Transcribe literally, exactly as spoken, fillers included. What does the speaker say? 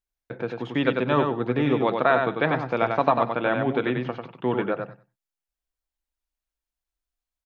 kus viidati Nõukogude Liidu poolt rajatud tehastele, sadamatele ja muudele infrastruktuuridele.